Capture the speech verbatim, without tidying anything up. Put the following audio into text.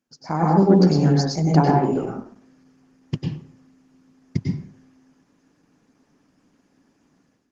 powerful retainers, and diabetes.